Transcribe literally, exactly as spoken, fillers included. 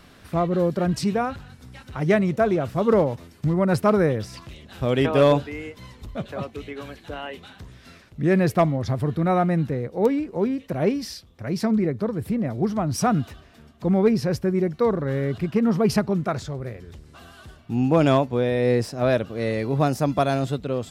Fabro Tranchida, allá en Italia. Fabro, muy buenas tardes. Favorito. Ciao a tutti. Ciao a tutti, ¿cómo estáis? Bien estamos, afortunadamente. Hoy, hoy traéis, traéis a un director de cine, a Gus Van Sant. ¿Cómo veis a este director? Eh, ¿qué, ¿Qué nos vais a contar sobre él? Bueno, pues a ver, eh, Gus Van Sant para nosotros